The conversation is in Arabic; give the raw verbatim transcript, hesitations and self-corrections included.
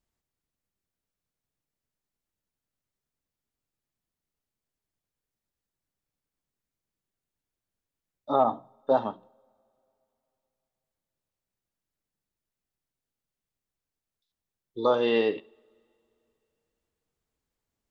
اه فاهمك. والله